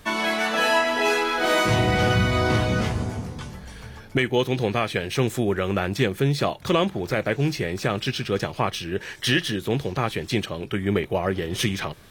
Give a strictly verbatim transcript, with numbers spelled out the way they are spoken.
美国总统大选胜负仍难见分晓，特朗普在白宫前向支持者讲话时，直指总统大选进程对于美国而言是一场